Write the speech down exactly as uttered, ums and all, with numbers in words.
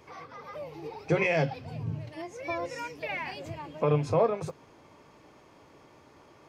junior ஒரு நிமிஷம் ஒரு நிமிஷம்